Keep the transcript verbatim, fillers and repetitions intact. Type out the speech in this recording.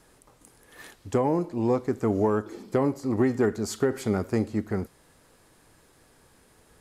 Don't look at the work, don't read their description and think you can